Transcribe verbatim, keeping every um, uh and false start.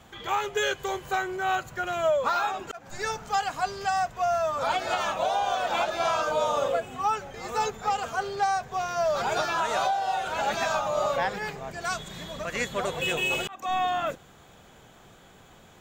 गांधी तुम संघर्ष करो, हम सब्जियों पर हल्ला बोल, हल्ला बोल, हल्ला बोल, पेट्रोल डीजल पर हल्ला बोल, हल्ला बोल, हल्ला बोल। पच्चीस फोटो खींचो।